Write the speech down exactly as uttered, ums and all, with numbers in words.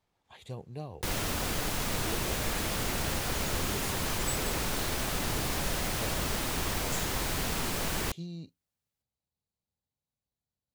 I don't know. He